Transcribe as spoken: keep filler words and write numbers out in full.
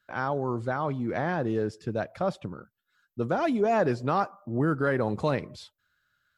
our value add is to that customer. The value add is not we're great on claims.